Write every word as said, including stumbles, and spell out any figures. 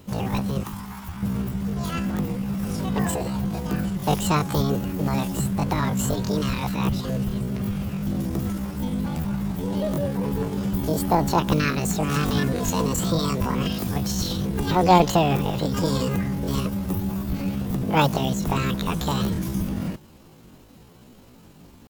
Ready? Accepting looks, the dog seeking out affection. He's still checking out his surroundings and his handler, which he'll go to if he can. Yeah. Right there, he's back. Okay.